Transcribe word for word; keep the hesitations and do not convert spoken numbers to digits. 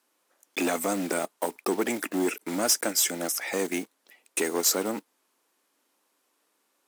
La banda optó por incluir más canciones heavy que gozaron